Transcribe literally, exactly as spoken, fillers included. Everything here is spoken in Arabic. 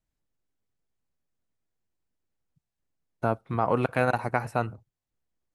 طب ما اقول لك انا حاجة احسن.